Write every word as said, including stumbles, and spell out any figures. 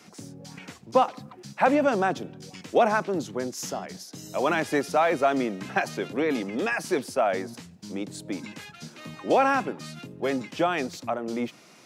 But have you ever imagined what happens when size, and when I say size, I mean massive, really massive size, meets speed? What happens when giants are unleashed